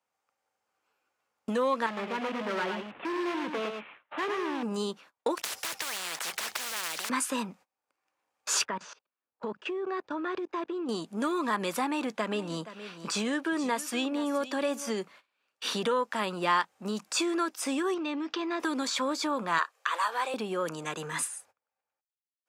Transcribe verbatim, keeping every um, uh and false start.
脳が目覚めるのは一瞬なので、本人に起きたという自覚はありません。しかし、呼吸が止まるたびに脳が目覚めるために十分な睡眠をとれず、疲労感や日中の強い眠気などの症状が現れるようになります。